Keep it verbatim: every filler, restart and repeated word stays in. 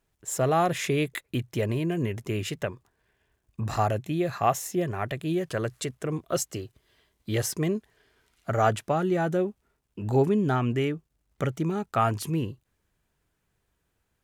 सलार् शेख् इत्यनेन निर्देशितं भारतीयहास्यनाटकीयचलच्चित्रम् अस्ति यस्मिन् राज्पाल् यादव्, गोविन्द् नाम्देव्, प्रतिमा काज़्मी